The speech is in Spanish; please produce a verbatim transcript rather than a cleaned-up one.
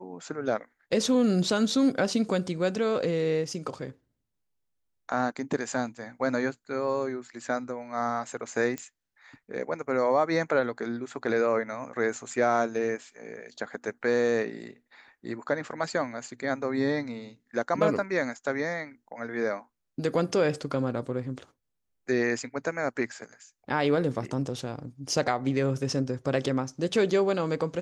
tu celular? Es un Samsung A cincuenta y cuatro eh, cinco G. Ah, qué interesante. Bueno, yo estoy utilizando un A cero seis. Eh, bueno, pero va bien para lo que el uso que le doy, ¿no? Redes sociales, eh, ChatGPT y, y buscar información. Así que ando bien y la cámara Claro. también está bien con el video. ¿De cuánto es tu cámara, por ejemplo? De cincuenta megapíxeles. Ah, igual es Y, bastante, o sea, saca videos decentes, ¿para qué más? De hecho, yo, bueno, me compré